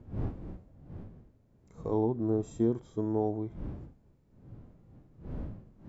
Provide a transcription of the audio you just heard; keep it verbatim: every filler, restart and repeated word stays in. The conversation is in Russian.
холодное сердце новый